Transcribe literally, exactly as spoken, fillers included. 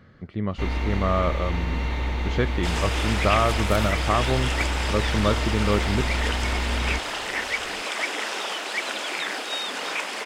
dem Klimaschutzthema ähm, beschäftigen. Was sind da so deine Erfahrungen, was zum Beispiel den Leuten mit